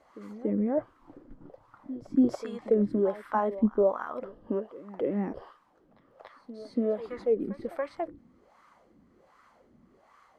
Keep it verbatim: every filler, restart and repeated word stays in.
There we are. See, there's only like five people allowed. Yeah. So here's what I do. So first I